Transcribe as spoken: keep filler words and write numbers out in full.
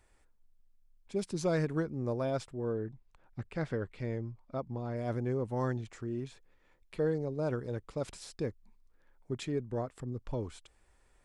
Just as I had written the last word, a Kaffir came up my avenue of orange trees, carrying a letter in a cleft stick, which he had brought from the post.